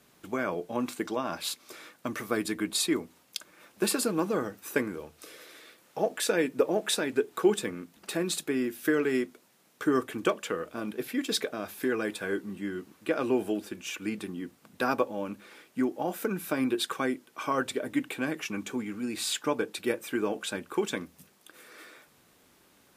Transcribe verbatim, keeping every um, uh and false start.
well onto the glass and provides a good seal. This is another thing though. Oxide, the oxide coating tends to be fairly poor conductor, and if you just get a Fairlight out and you get a low voltage lead and you dab it on, you'll often find it's quite hard to get a good connection until you really scrub it to get through the oxide coating.